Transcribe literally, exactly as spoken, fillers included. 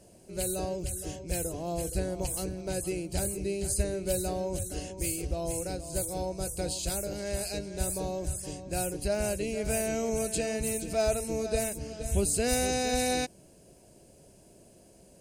ولو مرآت محمدی تندیس ولو میبارد ز قامت شرح انما در تعریف او چنین فرموده حسین